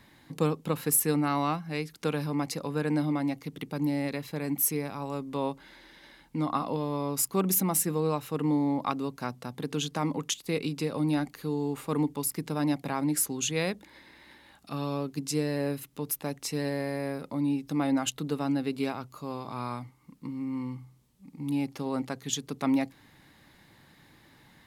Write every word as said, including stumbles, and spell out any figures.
profesionála, hej, ktorého máte overeného, má nejaké prípadne referencie, alebo no a o, skôr by som asi volila formu advokáta, pretože tam určite ide o nejakú formu poskytovania právnych služieb, o, kde v podstate oni to majú naštudované, vedia ako a mm, nie je to len také, že to tam nejak